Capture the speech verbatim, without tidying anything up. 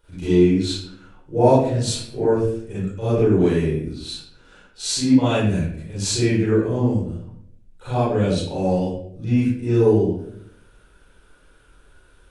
Gaze, walk henceforth in other ways. See my neck and save your own. Comrades all, leave ill